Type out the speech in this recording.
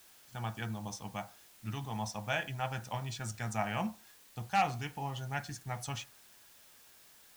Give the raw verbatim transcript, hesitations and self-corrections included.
temat jedną osobę, drugą osobę i nawet oni się zgadzają, to każdy położy nacisk na coś